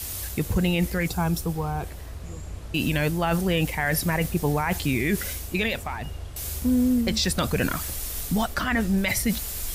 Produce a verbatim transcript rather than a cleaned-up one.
you're putting in three times the work, you know, lovely and charismatic people like you, you're gonna get fired. Mm. It's just not good enough. What kind of message